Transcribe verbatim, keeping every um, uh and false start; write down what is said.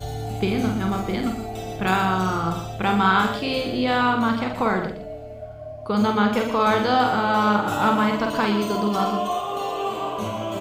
pena, é uma pena, pra, pra Maki e a Maki acorda. Quando a Maki acorda, a, a Mai tá caída do lado